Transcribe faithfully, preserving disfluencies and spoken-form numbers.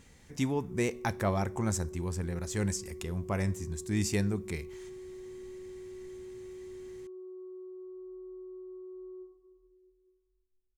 objetivo de acabar con las antiguas celebraciones. Y aquí hago un paréntesis, no estoy diciendo que